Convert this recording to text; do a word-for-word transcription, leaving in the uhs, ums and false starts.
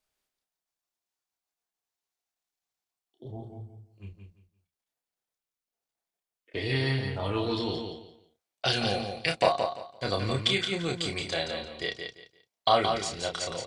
お、うんうん。ええー、なるほど。あ、でも、やっぱ、なんか向き不向きみたいなのってあるんですね。なんかその、